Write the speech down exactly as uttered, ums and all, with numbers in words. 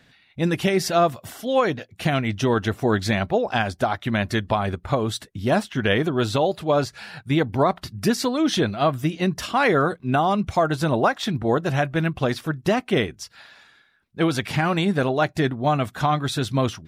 In the case of Floyd County, Georgia, for example, as documented by the Post yesterday, the result was the abrupt dissolution of the entire nonpartisan election board that had been in place for decades. It was a county that elected one of Congress's most